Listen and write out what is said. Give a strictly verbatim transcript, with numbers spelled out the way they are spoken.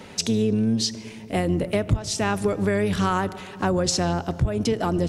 schemes, and the airport staff worked very hard. I was uh, appointed on the